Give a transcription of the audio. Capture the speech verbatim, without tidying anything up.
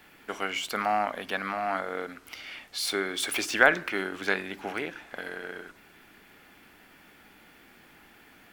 Sur justement également euh, ce, ce festival que vous allez découvrir. Euh,